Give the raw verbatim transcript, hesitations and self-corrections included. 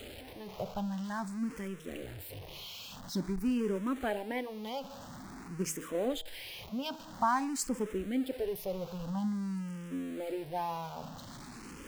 επαναλάβουμε τα ίδια λάθη. Και επειδή οι Ρωμά παραμένουν, δυστυχώς, μία πάλι στοχοποιημένη και περιθωριοποιημένη μερίδα